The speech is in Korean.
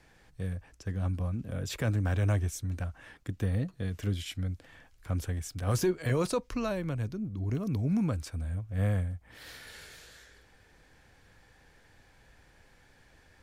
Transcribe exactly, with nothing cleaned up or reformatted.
예, 제가 한번 시간을 마련하겠습니다. 그때 예, 들어주시면 감사하겠습니다. 에어 서플라이만 해도 노래가 너무 많잖아요. 예.